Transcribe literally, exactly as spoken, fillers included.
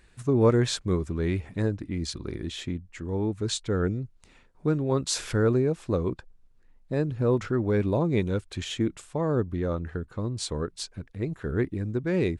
the water smoothly and easily as she drove astern, when once fairly afloat, and held her way long enough to shoot far beyond her consorts at anchor in the bay.